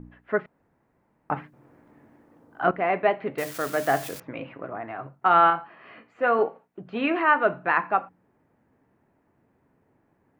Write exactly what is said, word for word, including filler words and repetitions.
For okay, I beg to differ, but that's just me. What do I know? Uh, so do you have a backup